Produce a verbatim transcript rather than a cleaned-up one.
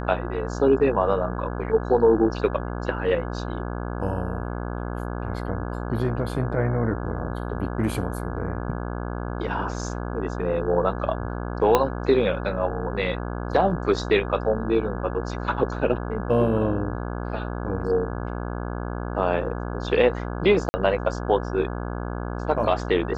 はい。で、それでまだなんかこう横の動きとかめっちゃ速いし、ああ、確かに黒人の身体能力はちょっとびっくりしますよね。いやー、すごいですね。もうなんか、どうなってるんやろ。なんかもうね、ジャンプしてるか飛んでるんかどっちかわからない。ああ、もう、はい。え、リュウさん何かスポーツ、サッカーしてるで